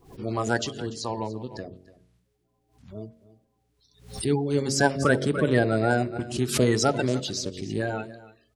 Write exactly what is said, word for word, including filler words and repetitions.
algumas atitudes ao longo do tempo. Eu, eu encerro por aqui, Poliana, né? Porque foi exatamente isso. Eu queria